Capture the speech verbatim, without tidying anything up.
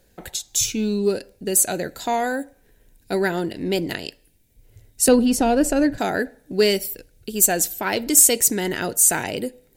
to this other car around midnight. So he saw this other car with, he says, five to six men outside